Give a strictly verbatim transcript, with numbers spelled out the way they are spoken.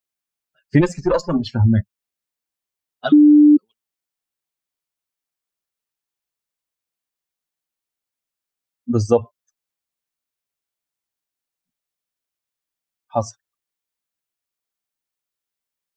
في ناس كتير اصلا مش فاهماك. بالظبط. حصل.